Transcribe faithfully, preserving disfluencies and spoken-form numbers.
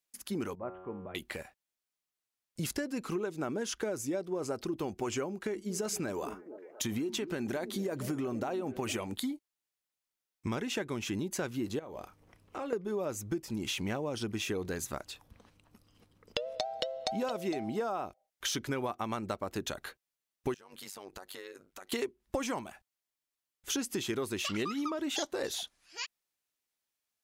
wszystkim robaczkom bajkę. I wtedy królewna myszka zjadła zatrutą poziomkę i zasnęła. Czy wiecie, pędraki, jak wyglądają poziomki? Marysia gąsienica wiedziała, ale była zbyt nieśmiała, żeby się odezwać. Ja wiem, ja! Krzyknęła Amanda Patyczak. Poziomki są takie, takie poziome. Wszyscy się roześmieli i Marysia też.